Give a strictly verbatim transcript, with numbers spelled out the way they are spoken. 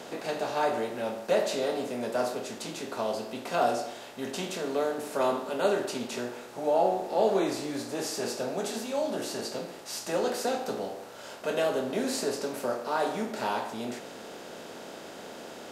the pentahydrate. Now, I bet you anything that that's what your teacher calls it, because your teacher learned from another teacher who al always used this system, which is the older system, still acceptable. But now the new system for I U P A C, the